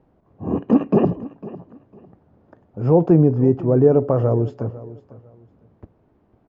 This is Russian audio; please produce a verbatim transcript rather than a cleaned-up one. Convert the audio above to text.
желейный медведь, валера, пожалуйста.